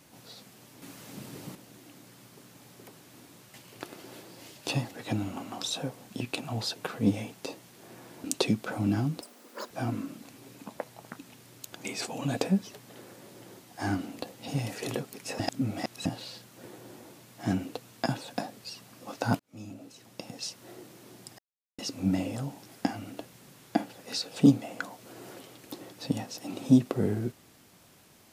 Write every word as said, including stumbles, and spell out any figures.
Okay, we're gonna also, you can also create two pronouns, um, these four letters, and here if you look it says mes and fs. What that means is is male and f is female. So yes, in Hebrew